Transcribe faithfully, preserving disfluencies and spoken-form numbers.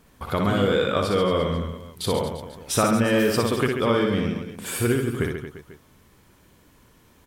kan man ju, alltså så. Sen så, så klippte jag ju min fru klipp.